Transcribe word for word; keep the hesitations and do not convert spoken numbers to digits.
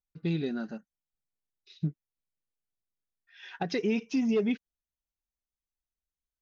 पे ही लेना था। अच्छा एक चीज ये भी,